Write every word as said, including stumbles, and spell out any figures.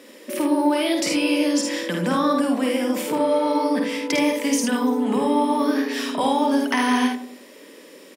For when tears no longer will fall, death is no more. All of